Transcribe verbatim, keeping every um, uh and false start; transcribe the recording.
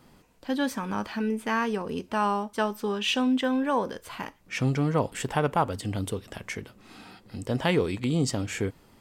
他就想到他们家有一道叫做生蒸肉的菜。生蒸肉是他的爸爸经常做给他吃的，嗯，但他有一个印象是